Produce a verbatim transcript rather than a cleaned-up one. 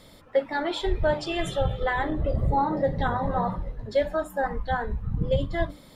The commission purchased of land to form the town of Jeffersonton, later